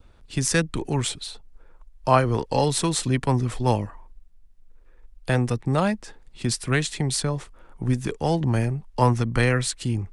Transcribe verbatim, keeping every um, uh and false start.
He said to Ursus, "I will also sleep on the floor." And at night he stretched himself with the old man on the bear skin.